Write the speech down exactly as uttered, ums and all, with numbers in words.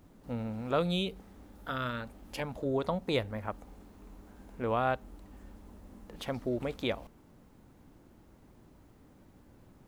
อืมแล้วงี้อ่าแชมพูต้องเปลี่ยนไหมครับหรือว่าแชมพูไม่เกี่ยว